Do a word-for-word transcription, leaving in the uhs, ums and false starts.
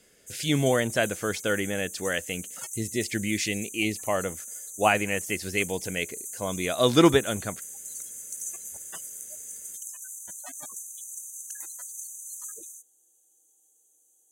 a few more inside the first thirty minutes where I think his distribution is part of why the United States was able to make Colombia a little bit uncomfortable.